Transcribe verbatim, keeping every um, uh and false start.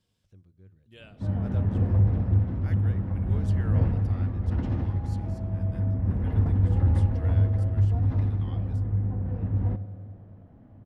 Nothing but good right yeah. there. So I thought it was perfect. I agree. I mean, it was here all the time in such a long season, and then everything starts to drag, especially when you get in August.